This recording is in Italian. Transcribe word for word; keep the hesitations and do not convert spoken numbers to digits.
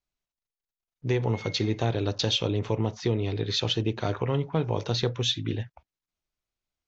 Devono facilitare l'accesso alle informazioni e alle risorse di calcolo ogni qualvolta sia possibile.